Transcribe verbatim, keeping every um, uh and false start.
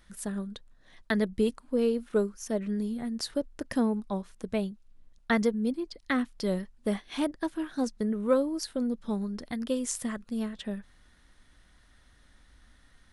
sound, and a big wave rose suddenly and swept the comb off the bank. And a minute after, the head of her husband rose from the pond and gazed sadly at her.